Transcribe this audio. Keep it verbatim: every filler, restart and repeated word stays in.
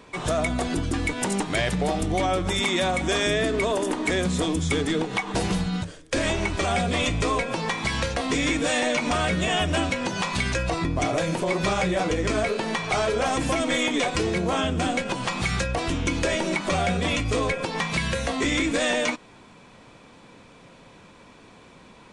Me pongo al día de lo que sucedió tempranito y de mañana para informar y alegrar a la familia cubana. Tempranito y de